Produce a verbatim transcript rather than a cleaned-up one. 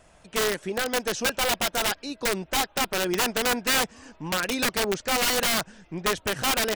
que finalmente suelta la patada y contacta, pero evidentemente Marí lo que buscaba era despejar al